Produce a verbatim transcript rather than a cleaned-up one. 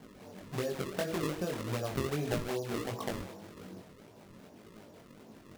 There is a speculation that a building that will be occur.